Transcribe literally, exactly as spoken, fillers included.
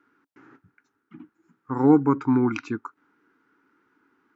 робот мультик